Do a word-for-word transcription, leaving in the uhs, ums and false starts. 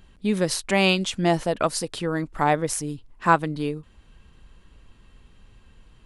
You've a strange method of securing privacy, haven't you?